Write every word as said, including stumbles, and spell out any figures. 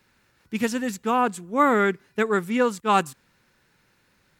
Because it is God's word that reveals God's